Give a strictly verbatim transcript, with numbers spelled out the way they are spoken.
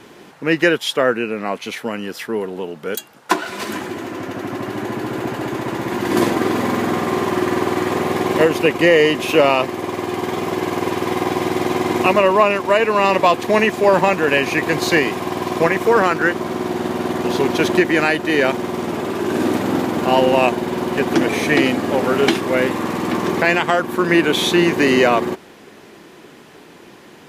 Let me get it started and I'll just run you through it a little bit. There's the gauge. Uh, I'm going to run it right around about twenty-four hundred, as you can see. twenty-four hundred. This will just give you an idea. I'll uh, get the machine over this way. Kind of hard for me to see the... Uh,